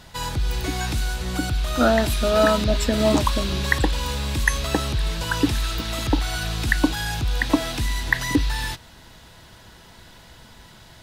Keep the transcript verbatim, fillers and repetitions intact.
아, 좋아. 엄마 주워 먹겠네.